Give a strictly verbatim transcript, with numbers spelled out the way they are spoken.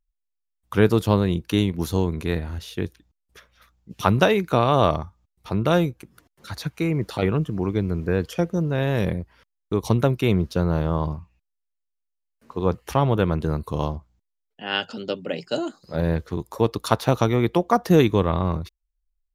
그래도 저는 이 게임이 무서운 게 아 씨 반다이가 반다이 가챠 게임이 다 이런지 모르겠는데 최근에 그 건담 게임 있잖아요. 그거 프라모델 만드는 거. 아 건덤 브레이커? 예. 그 그것도 가챠 가격이 똑같아요 이거랑.